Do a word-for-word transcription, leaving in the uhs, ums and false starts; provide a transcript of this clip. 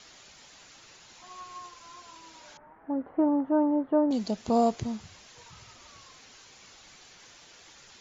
мультфильм джонни джонни да папа